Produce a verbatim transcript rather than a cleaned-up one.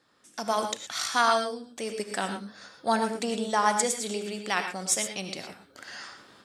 about how they become one of the largest delivery platforms in India.